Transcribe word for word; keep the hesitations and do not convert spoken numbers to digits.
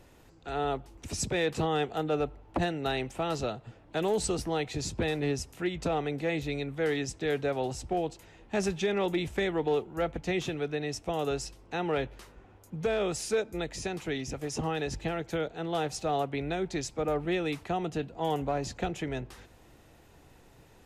uh, spare time under the pen name Faza, and also likes to spend his free time engaging in various daredevil sports, has a generally favorable reputation within his father's emirate, though certain eccentricities of His Highness' character and lifestyle have been noticed but are rarely commented on by his countrymen.